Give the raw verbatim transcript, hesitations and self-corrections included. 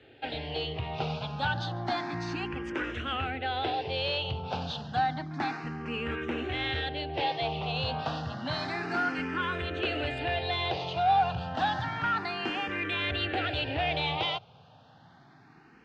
I thought she fed the chickens, worked hard all day. She learned to plant the field, learned how to bale the hay. He made her go to college, it was her last chore. Cause her mama and her daddy wanted her to have